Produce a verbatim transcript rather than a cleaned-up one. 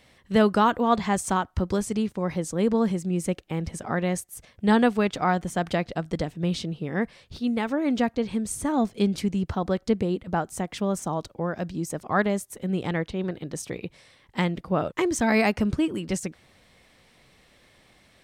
Though Gottwald has sought publicity for his label, his music, and his artists, none of which are the subject of the defamation here, he never injected himself into the public debate about sexual assault or abuse of artists in the entertainment industry. End quote. I'm sorry, I completely disagree.